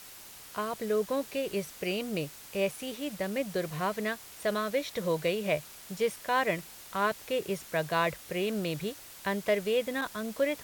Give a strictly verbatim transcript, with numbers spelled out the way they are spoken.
आप लोगों के इस प्रेम में, ऐसी ही दमित दुर्भावना, समाविष्ट हो गई है, जिस कारण, आपके इस प्रगाढ़ प्रेम में भी, अन्तर्वेदना अंकुरित